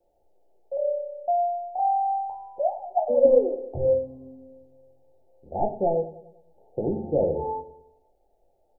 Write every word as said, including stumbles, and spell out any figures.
That's right. Three K.